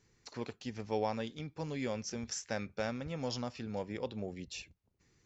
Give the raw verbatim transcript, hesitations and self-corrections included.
skórki wywołanej imponującym wstępem nie można filmowi odmówić.